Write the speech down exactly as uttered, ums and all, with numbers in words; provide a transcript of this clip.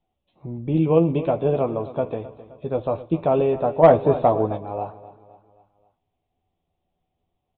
Bilbon bi katedral dauzkate, eta zazpi kaleetakoa ezezagunena da.